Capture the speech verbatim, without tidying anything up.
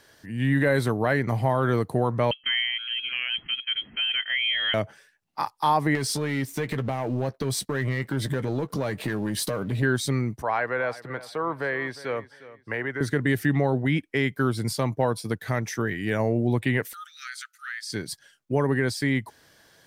You guys are right in the heart of the core belt. Uh, obviously, thinking about what those spring acres are going to look like here, we started to hear some private estimate surveys. So maybe there's going to be a few more wheat acres in some parts of the country. You know, looking at fertilizer prices. What are we going to see?